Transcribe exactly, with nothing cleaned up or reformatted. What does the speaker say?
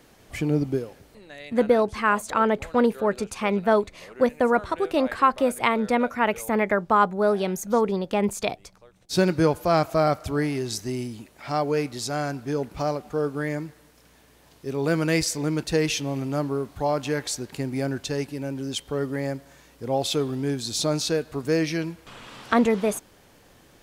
Of the bill. The bill passed on a twenty-four to ten vote, with the Republican caucus and Democratic Senator Bob Williams voting against it. Senate Bill five five three is the Highway Design Build Pilot Program. It eliminates the limitation on the number of projects that can be undertaken under this program. It also removes the sunset provision. Under this